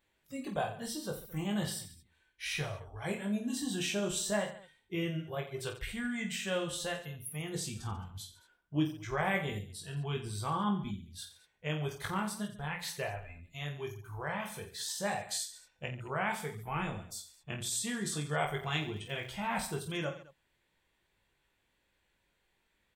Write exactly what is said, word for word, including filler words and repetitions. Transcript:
Think about it. This is a fantasy show, right? I mean, this is a show set in, like, it's a period show set in fantasy times with dragons and with zombies and with constant backstabbing and with graphic sex and graphic violence and seriously graphic language and a cast that's made up